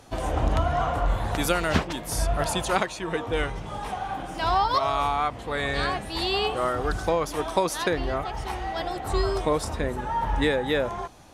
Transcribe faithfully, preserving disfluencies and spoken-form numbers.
These aren't our seats. Our seats are actually right there. No. Ah, playing. Not B. Alright, we're close. We're close ting, yeah. Section one oh two. Close ting. Yeah, yeah.